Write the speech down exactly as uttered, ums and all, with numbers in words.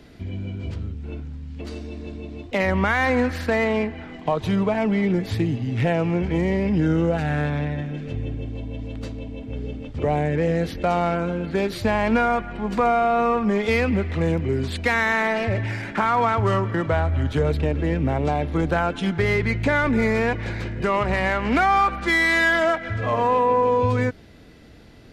Am I insane, or do I really see heaven in your eyes? Bright as stars that shine up above me in the clear blue sky. How I worry about you, just can't live my life without you, baby. Come here, don't have no fear. Oh, it's